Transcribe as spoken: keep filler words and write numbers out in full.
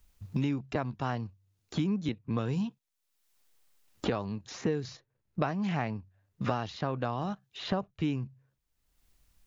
New campaign, chiến dịch mới. Chọn Sales, bán hàng, và sau đó Shopping.